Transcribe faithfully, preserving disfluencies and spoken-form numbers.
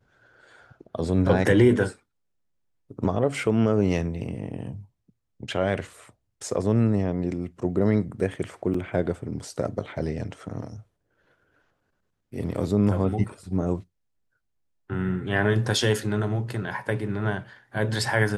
اظن طب ده عادي. ليه ده؟ ما اعرفش هما يعني، مش عارف. بس اظن يعني البروجرامينج داخل في كل حاجة في المستقبل حاليا، ف يعني اظن طب هو ليه ممكن. لازمة اوي. مم، يعني انت شايف ان انا ممكن احتاج ان انا ادرس حاجة